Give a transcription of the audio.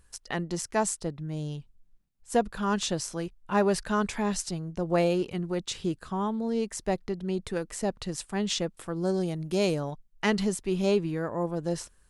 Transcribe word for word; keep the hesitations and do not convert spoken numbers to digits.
and disgusted me. Subconsciously, I was contrasting the way in which he calmly expected me to accept his friendship for Lillian Gale and his behavior over this